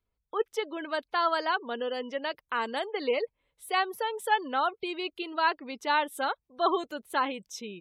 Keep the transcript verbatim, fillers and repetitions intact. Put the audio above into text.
उच्च गुणवत्ता वला मनोरंजनक आनन्द लेल सैमसंग सँ नव टीवी किनबाक विचारसँ बहुत उत्साहित छी।